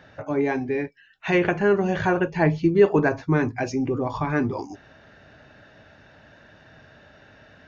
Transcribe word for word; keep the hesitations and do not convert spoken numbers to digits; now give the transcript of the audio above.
آینده حقیقتاً راه خلق ترکیبی قدرتمند از این دو راه خواهند آموخت.